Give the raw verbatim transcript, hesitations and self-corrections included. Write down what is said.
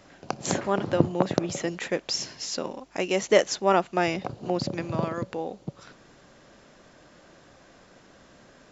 It's one of the most recent trips, so I guess that's one of my most memorable.